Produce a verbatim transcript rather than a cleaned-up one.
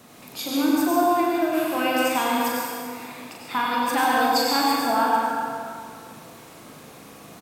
Chipmunks will improve forest habitat which has